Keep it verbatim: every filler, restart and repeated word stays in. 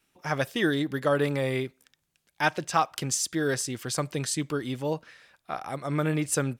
have a theory regarding a at the top conspiracy for something super evil. Uh, I'm, I'm going to need some